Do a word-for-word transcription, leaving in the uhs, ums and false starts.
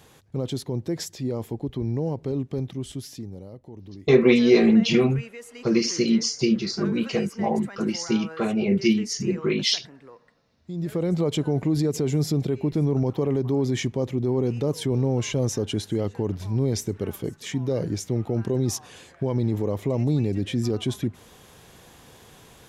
În acest context, ea a făcut un nou apel pentru susținerea acordului. Every year in June, Palisade stages a weekend-long Palisade Pioneer Day celebration. Indiferent la ce concluzie ați ajuns în trecut, în următoarele douăzeci și patru de ore dați o nouă șansă acestui acord. Nu este perfect și da, este un compromis. Oamenii vor afla mâine decizia acestui